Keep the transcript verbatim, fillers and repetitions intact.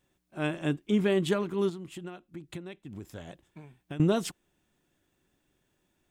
uh, and evangelicalism should not be connected with that. Mm. And that's